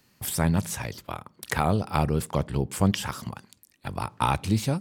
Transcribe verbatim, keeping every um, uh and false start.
seiner Zeit war. Karl Adolf Gottlob von Schachmann. Er war Adlicher